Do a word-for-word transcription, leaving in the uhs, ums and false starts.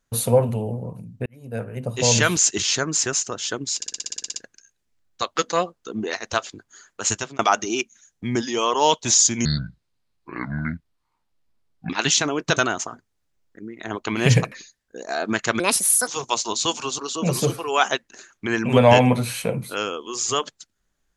بس برضه بعيدة بعيدة خالص. الشمس الشمس يا اسطى، الشمس طاقتها هتفنى، بس هتفنى بعد ايه؟ مليارات السنين. فاهمني؟ معلش انا وانت انا صح، فاهمني؟ احنا ما كملناش حد، ما كملناش الصفر فاصلة صفر صفر صفر صفر صفر واحد من من المدة عمر دي. الشمس. آه بالظبط.